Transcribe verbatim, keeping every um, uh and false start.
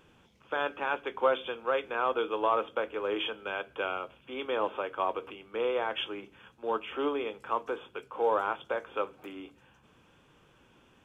Fantastic question. Right now, there's a lot of speculation that uh, female psychopathy may actually more truly encompass the core aspects of the